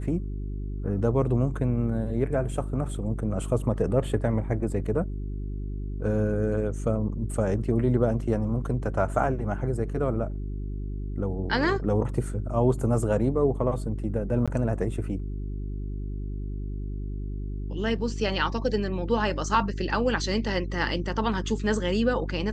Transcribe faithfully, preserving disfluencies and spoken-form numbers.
فيه. ده برضو ممكن يرجع للشخص نفسه، ممكن اشخاص ما تقدرش تعمل حاجه زي كده. آه، ف فانت قولي لي بقى، انت يعني ممكن تتفاعلي مع حاجه زي كده ولا لا؟ لو انا لو رحتي في اه وسط ناس غريبه وخلاص، انت ده ده المكان اللي هتعيشي فيه. والله بص، يعني اعتقد ان الموضوع هيبقى صعب في الاول، عشان انت انت انت طبعا هتشوف ناس غريبه وكائنات